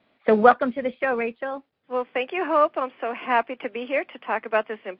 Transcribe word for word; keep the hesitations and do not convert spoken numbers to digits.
So welcome to the show, Rachel. Well, thank you, Hope. I'm so happy to be here to talk about this